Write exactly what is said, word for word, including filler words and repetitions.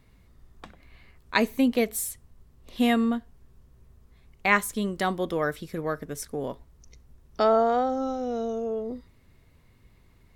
I think it's him asking Dumbledore if he could work at the school. Oh.